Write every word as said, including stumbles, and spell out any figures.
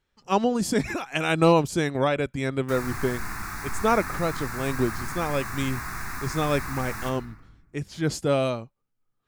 I'm only saying, and I know I'm saying right at the end of everything, it's not a crutch of language. It's not like me. It's not like my um. It's just uh,